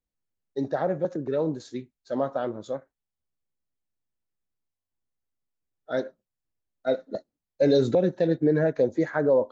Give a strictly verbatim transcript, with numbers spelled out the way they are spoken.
انت عارف باتل جراوند ثلاثة؟ سمعت عنها صح؟ ال- ال- الاصدار الثالث منها كان في حاجه